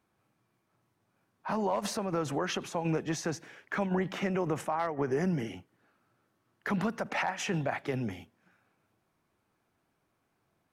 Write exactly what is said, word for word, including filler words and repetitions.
I love some of those worship songs that just says, come rekindle the fire within me. Come put the passion back in me.